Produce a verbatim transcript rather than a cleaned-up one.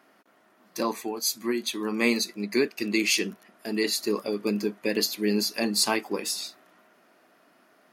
Delfort's Bridge remains in good condition and is still open to pedestrians and cyclists.